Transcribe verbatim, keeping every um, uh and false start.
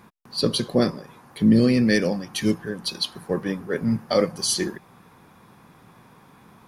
Subsequently, Chameleon made only two appearances before being written out of the series.